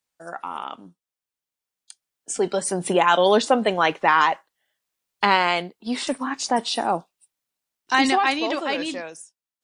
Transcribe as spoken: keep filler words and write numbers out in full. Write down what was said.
um, Sleepless in Seattle or something like that. And you should watch that show. You I know. I need to. I need. Shows.